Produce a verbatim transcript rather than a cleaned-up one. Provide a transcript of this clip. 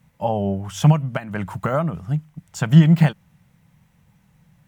Og så måtte man vel kunne gøre noget, ikke? Så vi indkaldte